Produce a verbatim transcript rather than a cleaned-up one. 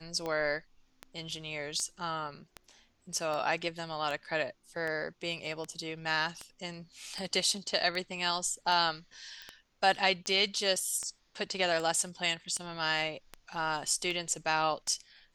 were engineers. Um, and so I give them a lot of credit for being able to do math in addition to everything else. Um, but I did just put together a lesson plan for some of my uh, students about